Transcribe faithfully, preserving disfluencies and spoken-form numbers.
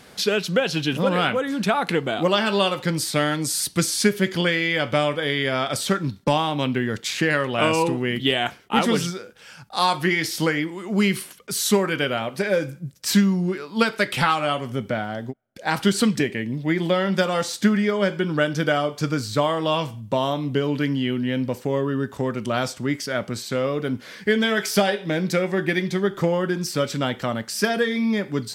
Such messages. What, right. are, what are you talking about? Well, I had a lot of concerns, specifically about a uh, a certain bomb under your chair last oh, week. Yeah, which I was, was obviously we've sorted it out uh, to let the cat out of the bag. After some digging, we learned that our studio had been rented out to the Zarlov Bomb Building Union before we recorded last week's episode, and in their excitement over getting to record in such an iconic setting, it would